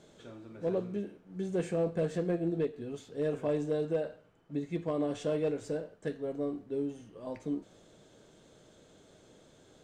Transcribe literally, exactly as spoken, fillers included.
Valla biz, biz de şu an Perşembe günü bekliyoruz. Eğer evet. faizlerde bir iki puan aşağı gelirse tekrardan döviz altın